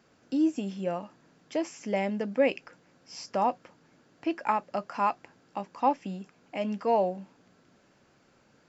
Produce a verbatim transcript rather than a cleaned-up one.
Easy here, just slam the brake, stop, pick up A cup of coffee and go.